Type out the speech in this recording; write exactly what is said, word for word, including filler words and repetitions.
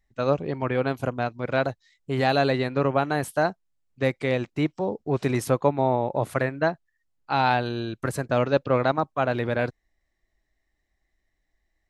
dictador y murió de una enfermedad muy rara. Y ya la leyenda urbana está de que el tipo utilizó como ofrenda al presentador de programa para liberar